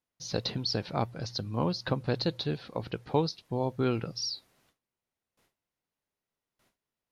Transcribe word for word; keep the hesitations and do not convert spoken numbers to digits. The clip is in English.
set himself up as the most competitive of the post-war builders.